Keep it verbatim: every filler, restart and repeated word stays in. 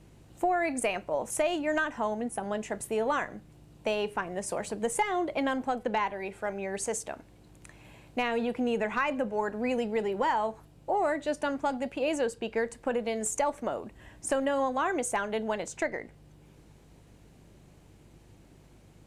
For example, say you're not home and someone trips the alarm. They find the source of the sound and unplug the battery from your system. Now you can either hide the board really, really well, or just unplug the piezo speaker to put it in stealth mode, so no alarm is sounded when it's triggered.